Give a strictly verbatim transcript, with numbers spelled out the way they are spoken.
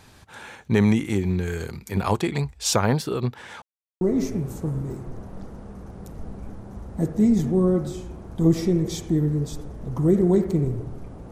Nemlig en, øh, en afdeling, Science hedder den. For me. At these words, Doshien experienced a great awakening.